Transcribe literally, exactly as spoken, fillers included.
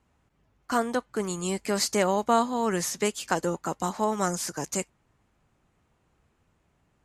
カンドックに入居してオーバーホールすべきかどうかパフォーマンスがチェック